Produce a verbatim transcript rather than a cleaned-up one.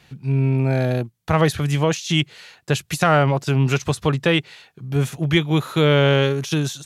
Prawa i Sprawiedliwości, też pisałem o tym w Rzeczpospolitej, w ubiegłych, czy